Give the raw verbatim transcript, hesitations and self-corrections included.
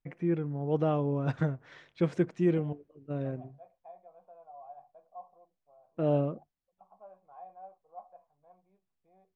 كتير الموضوع ده وشفته كتير يعني الموضوع ده لو يعني. محتاج حاجة مثلا أو محتاج أخرج ف- اه. حصلت معايا إن أنا رحت الحمام دي في